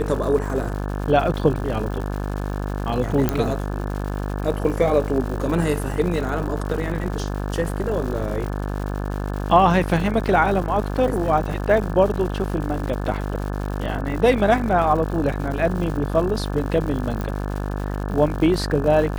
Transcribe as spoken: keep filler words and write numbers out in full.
طب اول حلقه؟ لا ادخل فيه على طول على يعني طول كده. ادخل ادخل فيه على طول وكمان هيفهمني العالم اكتر، يعني انت شايف كده ولا ايه؟ اه هيفهمك العالم اكتر وهتحتاج برضو تشوف المانجا بتاعته. يعني دايما احنا على طول احنا الانمي بيخلص بنكمل المانجا. ون بيس كذلك